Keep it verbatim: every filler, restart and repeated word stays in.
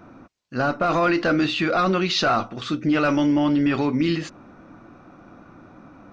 La parole est à Monsieur Arnaud Richard, pour soutenir l'amendement numéro mille.